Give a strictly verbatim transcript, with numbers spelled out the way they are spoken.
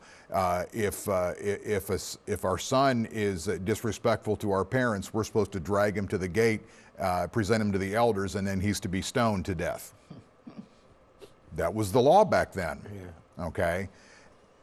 Uh, if, uh, if, a, if our son is disrespectful to our parents, we're supposed to drag him to the gate, uh, present him to the elders, and then he's to be stoned to death. That was the law back then. Yeah. Okay?